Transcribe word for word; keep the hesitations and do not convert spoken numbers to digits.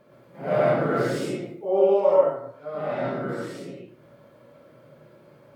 have mercy. Four, have mercy.